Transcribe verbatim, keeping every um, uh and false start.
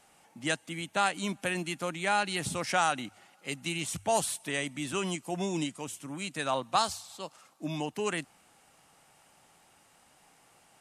di attività imprenditoriali e sociali e di risposte ai bisogni comuni costruite dal basso, un motore